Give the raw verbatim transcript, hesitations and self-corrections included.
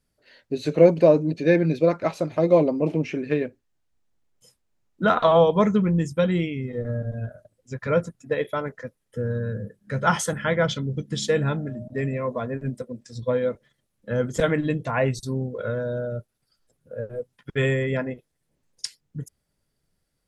الذكريات بتاعت الابتدائي بالنسبه لك احسن حاجه ولا برضه مش اللي هي؟ لا، هو برضو بالنسبة لي آه، ذكريات ابتدائي فعلا كانت آه، كانت أحسن حاجة، عشان ما كنتش شايل هم الدنيا، وبعدين أنت كنت صغير، آه، بتعمل اللي أنت عايزه، آه، آه، ب- يعني